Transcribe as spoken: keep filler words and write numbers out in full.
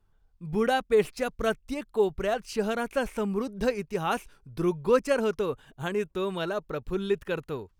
बुडापेस्टच्या प्रत्येक कोपऱ्यात शहराचा समृद्ध इतिहास दृग्गोचर होतो आणि तो मला प्रफुल्लित करतो.